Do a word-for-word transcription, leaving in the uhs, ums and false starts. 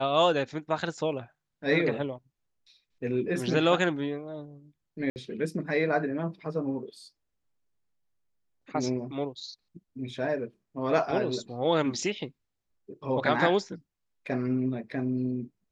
اه اه، ده الفيلم بتاع خالد صالح. الفيلم كان ايوه. حلو. مش الاسم ده اللي هو الح... كان بي... ماشي، الاسم الحقيقي لعادل امام في حسن ومرقص. حسن مم، مرقص. مش عارف هو لا ال- مرقص، ما هو مسيحي. هو هو كان كان فيها ع... مسلم. كان كان